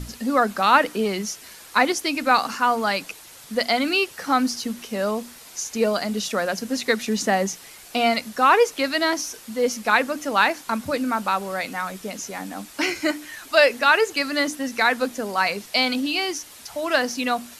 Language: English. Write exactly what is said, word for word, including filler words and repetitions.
who our God is, I just think about how, like, the enemy comes to kill, steal, and destroy. That's what the scripture says. And God has given us this guidebook to life. I'm pointing to my Bible right now. You can't see, I know. But God has given us this guidebook to life. And he has told us, you know,